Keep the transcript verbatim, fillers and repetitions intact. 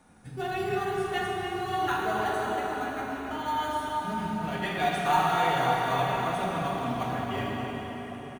Lagi nggak setara ya, kalau masa nggak mau pakai game.